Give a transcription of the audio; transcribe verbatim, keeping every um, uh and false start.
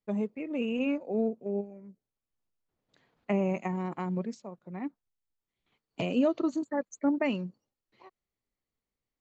Pra repelir o o é, a a muriçoca, né. É, e outros insetos também.